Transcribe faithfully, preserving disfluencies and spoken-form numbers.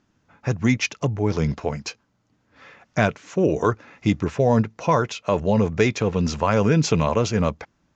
had reached a boiling point. At four, he performed part of one of Beethoven's violin sonatas in a